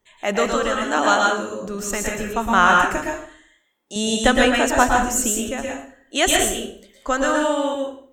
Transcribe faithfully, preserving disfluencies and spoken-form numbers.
É doutoranda lá do, do Centro de Informática e também faz parte do Cíntia. E assim, quando